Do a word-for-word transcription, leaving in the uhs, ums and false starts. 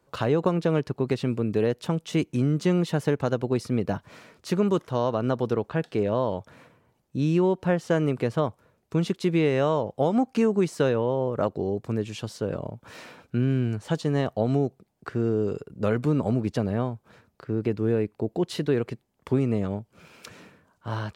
가요광장을 듣고 계신 분들의 청취 인증샷을 받아보고 있습니다. 지금부터 만나보도록 할게요. 이오팔사님께서 분식집이에요. 어묵 끼우고 있어요. 라고 보내주셨어요. 음, 사진에 어묵, 그 넓은 어묵 있잖아요. 그게 놓여있고 꼬치도 이렇게 보이네요. 아,